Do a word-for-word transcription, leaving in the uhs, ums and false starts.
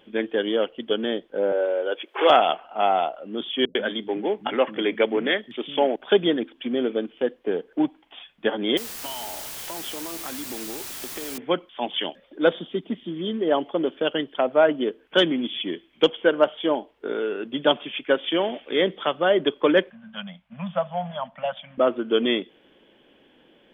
l'Intérieur qui donnait euh, la victoire à M. Ali Bongo, alors que les Gabonais se sont très bien exprimés le vingt-sept août dernier. Sanctionnant Ali Bongo, c'était un vote sanction. La société civile est en train de faire un travail très minutieux d'observation, euh, d'identification et un travail de collecte de données. Nous avons mis en place une base de données